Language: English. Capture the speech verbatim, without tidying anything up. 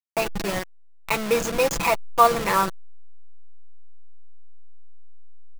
danger and business had fallen out.